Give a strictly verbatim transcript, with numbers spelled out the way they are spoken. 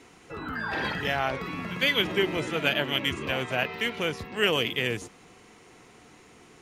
Yeah, the thing with Duplis that everyone needs to know is that Duplis really is